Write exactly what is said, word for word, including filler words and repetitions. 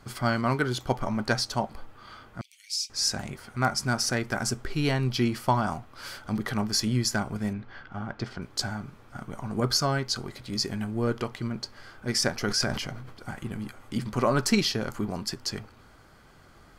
the foam. I'm going to just pop it on my desktop and press save, and that's now saved that as a P N G file, and we can obviously use that within uh, different um, uh, on a website, or we could use it in a Word document, etc, etc. Uh, you know, even put it on a t-shirt if we wanted to.